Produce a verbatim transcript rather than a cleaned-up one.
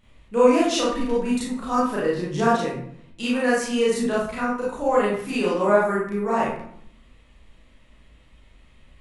Nor yet shall people be too confident in judging, even as he is who doth count the corn in field or ever it be ripe.